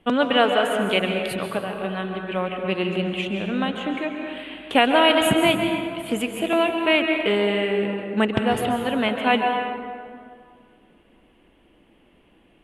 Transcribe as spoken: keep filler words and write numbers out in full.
Ona biraz daha simgelemek için o kadar önemli bir rol verildiğini düşünüyorum ben. Çünkü kendi ailesinde fiziksel olarak ve e, manipülasyonları mental